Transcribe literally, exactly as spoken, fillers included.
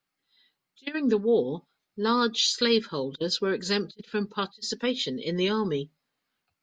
During the war, large slaveholders were exempted from participation in the army.